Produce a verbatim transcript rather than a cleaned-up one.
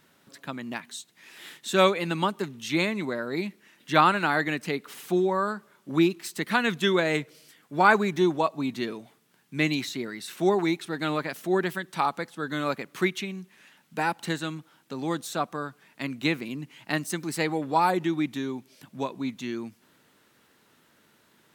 to come in next. So in the month of January, John and I are going to take four weeks to kind of do a Why We Do What We Do mini-series. Four weeks, we're going to look at four different topics. We're going to look at preaching, baptism, the Lord's Supper, and giving, and simply say, well, why do we do what we do?